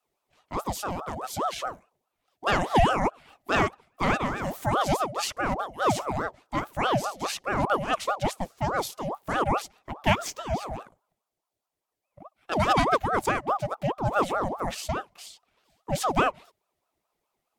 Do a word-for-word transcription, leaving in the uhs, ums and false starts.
officer conversation. Now here, that, that uh, phrase isn't describing Israel. That phrase is describing actually just the Philistine fighters against Israel. And then it reports out to the people of Israel in verse six. We see that